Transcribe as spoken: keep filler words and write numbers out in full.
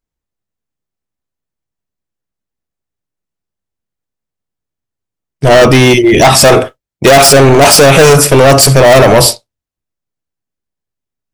اه دي احسن، دي احسن احسن حتت في الغطس في العالم اصلا.